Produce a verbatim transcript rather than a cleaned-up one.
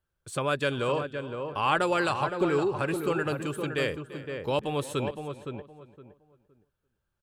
సమాజంలో ఆడవాళ్ల హక్కులు హరిస్తుండడం చూస్తుంటే కోపమొస్తుంది.